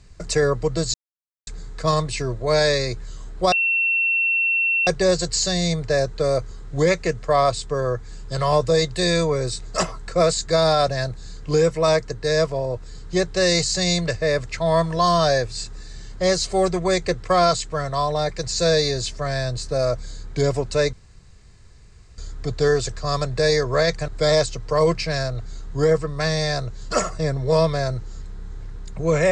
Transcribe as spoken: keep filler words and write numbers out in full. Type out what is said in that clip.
A terrible disease comes your way. Why does it seem that the wicked prosper and all they do is cuss God and live like the devil, yet they seem to have charmed lives? As for the wicked prospering, all I can say is, friends, the devil take. But there's a common day of reckoning fast approaching, where every man and woman will have